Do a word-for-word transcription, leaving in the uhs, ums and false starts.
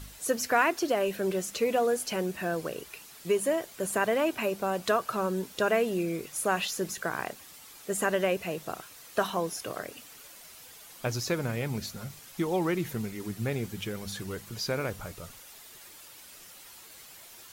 Subscribe today from just two dollars ten per week. Visit the saturday paper dot com dot a u slash subscribe. The Saturday Paper, the whole story. As a seven a m listener, you're already familiar with many of the journalists who work for the Saturday Paper.